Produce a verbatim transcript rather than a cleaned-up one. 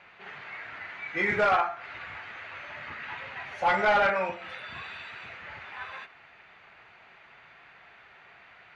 వివిధ సంఘాలను